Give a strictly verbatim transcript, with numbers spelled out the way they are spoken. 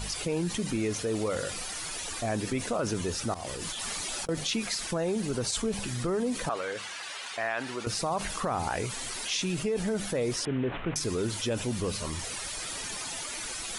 came to be as they were, and because of this knowledge, her cheeks flamed with a swift burning color, and with a soft cry, she hid her face in Miss Priscilla's gentle bosom.